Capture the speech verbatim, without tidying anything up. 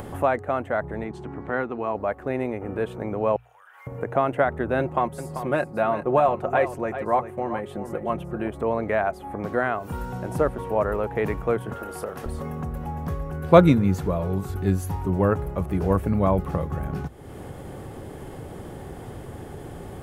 Flag contractor needs to prepare the well by cleaning and conditioning the well. The contractor then pumps cement down the well to isolate the rock formations that once produced oil and gas from the ground and surface water located closer to the surface. Plugging these wells is the work of the Orphan Well program.